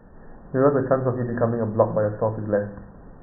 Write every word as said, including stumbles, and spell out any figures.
because the chance of you becoming a block by yourself is less.